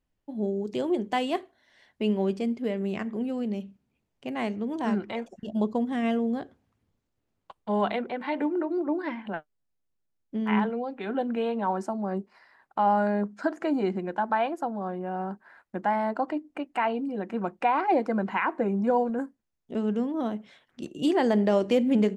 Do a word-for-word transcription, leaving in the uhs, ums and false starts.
Hủ tiếu miền Tây á, mình ngồi trên thuyền mình ăn cũng vui này. Cái này đúng là Ừ, em trải nghiệm một không hai luôn á. ồ em em thấy đúng đúng đúng ha, là lạ Ừ. luôn á, kiểu lên ghe ngồi xong rồi ờ, thích cái gì thì người ta bán, xong rồi ờ, người ta có cái cái cây giống như là cái vật cá vậy cho mình thả tiền vô nữa. Ừ đúng rồi. Ý là lần đầu tiên mình được